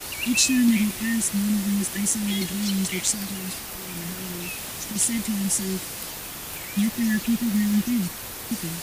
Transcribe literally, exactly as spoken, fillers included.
Each time that he passed one of these isolated dwellings which sometimes fall in the valley, he said to himself, "Yet there are people here within."